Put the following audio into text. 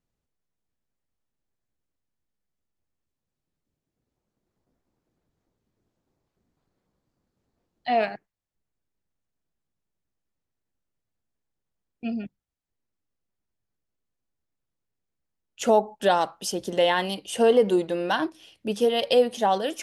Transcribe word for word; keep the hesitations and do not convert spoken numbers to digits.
Evet. Hı hı. Çok rahat bir şekilde, yani şöyle duydum ben, bir kere ev kiraları